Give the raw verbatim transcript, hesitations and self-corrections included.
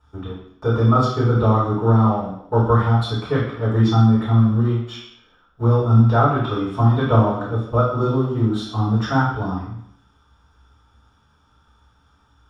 that they must give a dog a growl, or perhaps a kick every time they come in reach, will undoubtedly find a dog of but little use on the trap line.